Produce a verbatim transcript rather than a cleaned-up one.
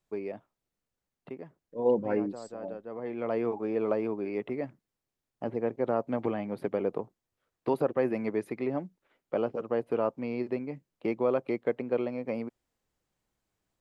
गई है। ठीक है ओ भाई, भाई आजा आजा आजा साहब। आजा भाई, लड़ाई हो गई है, लड़ाई हो गई है, ठीक है। ऐसे करके रात में बुलाएंगे उससे पहले तो दो सरप्राइज देंगे बेसिकली हम। पहला सरप्राइज तो रात में यही देंगे, केक वाला, केक कटिंग कर लेंगे कहीं भी।